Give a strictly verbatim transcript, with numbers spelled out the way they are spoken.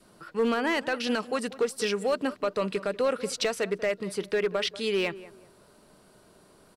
В Эманае также находят кости животных, потомки которых и сейчас обитают на территории Башкирии.